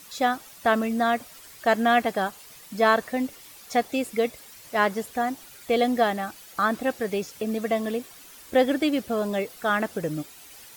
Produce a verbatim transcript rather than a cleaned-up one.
തമിഴ്നാട്, കർണാടക, ജാർഖണ്ഡ്, ഛത്തീസ്ഗഡ്, രാജസ്ഥാൻ, തെലങ്കാന, ആന്ധ്രാപ്രദേശ് എന്നിവിടങ്ങളിൽ പ്രകൃതി വിഭവങ്ങൾ കാണപ്പെടുന്നു.